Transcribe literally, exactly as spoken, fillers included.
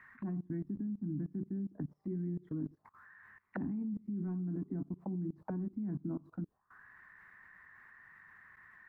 place residents and visitors at serious risk. The A N C-run Militia Perform Municipality has lost control.